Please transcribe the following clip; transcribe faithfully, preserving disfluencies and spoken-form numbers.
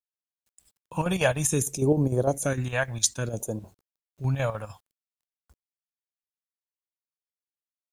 Hori ari zaizkigu migratzaileak bistaratzen, une oro.